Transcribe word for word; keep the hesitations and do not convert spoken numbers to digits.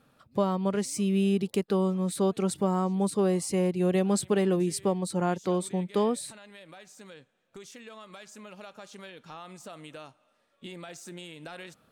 podamos recibir y que todos nosotros podamos obedecer. Y oremos por el obispo. Vamos a orar todos juntos.